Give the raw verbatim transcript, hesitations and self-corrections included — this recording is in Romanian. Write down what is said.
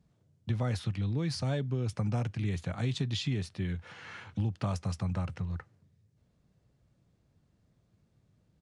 device-urile lui să aibă standardele astea. Aici de ce este lupta asta a standardelor?